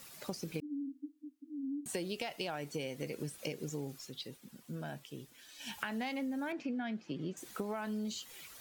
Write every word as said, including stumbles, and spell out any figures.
possibly. So you get the idea that it was it was all sort of murky. And then in the nineteen nineties, grunge